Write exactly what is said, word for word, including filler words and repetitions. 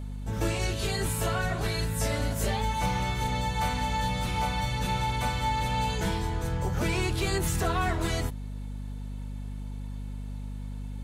Start with